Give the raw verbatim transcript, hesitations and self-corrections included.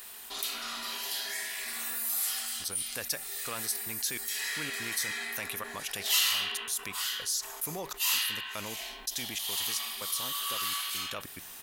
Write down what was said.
Their technical understanding too. William Newton, thank you very much for taking the time to speak to us. For more content from the Colonel, do be sure to visit the website w w w